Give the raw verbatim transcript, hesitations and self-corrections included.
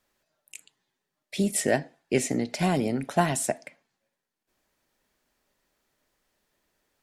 Pizza is an Italian classic.